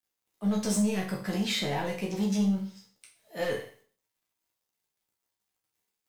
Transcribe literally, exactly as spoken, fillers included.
ono to znie ako klišé, ale keď vidím e,